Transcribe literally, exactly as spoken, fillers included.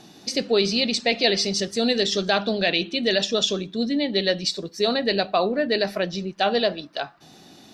Queste poesie rispecchia le sensazioni del soldato Ungaretti, della sua solitudine, della distruzione, della paura e della fragilità della vita.